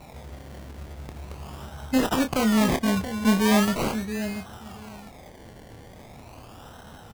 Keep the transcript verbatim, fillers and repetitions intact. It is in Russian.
Ну, конечно, Венус, Венус.